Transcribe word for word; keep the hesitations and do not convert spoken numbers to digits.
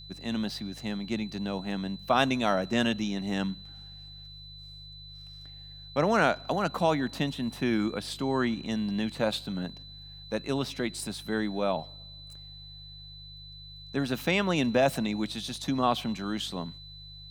with intimacy with Him and getting to know Him and finding our identity in Him. But I want to I want to call your attention to a story in the New Testament that illustrates this very well. There was a family in Bethany, which is just two miles from Jerusalem.